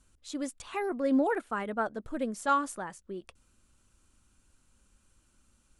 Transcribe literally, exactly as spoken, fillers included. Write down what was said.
She was terribly mortified about the pudding sauce last week.